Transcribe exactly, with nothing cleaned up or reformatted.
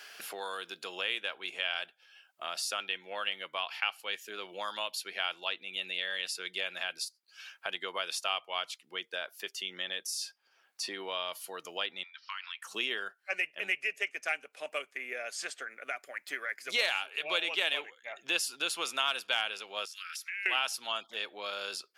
For the delay that we had uh, Sunday morning, about halfway through the warm-ups, we had lightning in the area. So again, they had to had to go by the stopwatch, wait that fifteen minutes to uh, for the lightning to finally clear. And they and, and they did take the time to pump out the uh, cistern at that point too, right? Cause it yeah, was, but again, it, yeah. this this was not as bad as it was last last month. It was